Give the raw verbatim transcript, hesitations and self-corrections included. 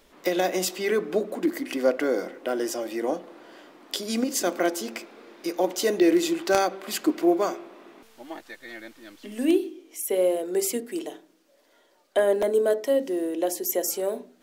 Elle a inspiré beaucoup de cultivateurs dans les environs qui imitent sa pratique et obtiennent des résultats plus que probants. Lui, c'est M. Kwila, un animateur de l'association